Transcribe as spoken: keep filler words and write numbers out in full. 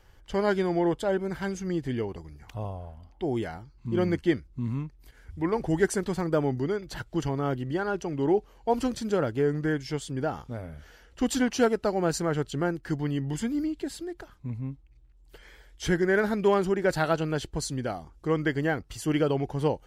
전화기 너머로 짧은 한숨이 들려오더군요. 아. 또야 이런 음. 느낌. 음흠. 물론 고객센터 상담원분은 자꾸 전화하기 미안할 정도로 엄청 친절하게 응대해 주셨습니다. 네. 조치를 취하겠다고 말씀하셨지만 그분이 무슨 힘이 있겠습니까? 음흠. 최근에는 한동안 소리가 작아졌나 싶었습니다. 그런데 그냥 빗소리가 너무 커서